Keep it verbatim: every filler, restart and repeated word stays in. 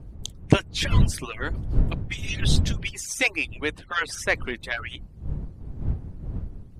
The Chancellor appears to be singing with her secretary.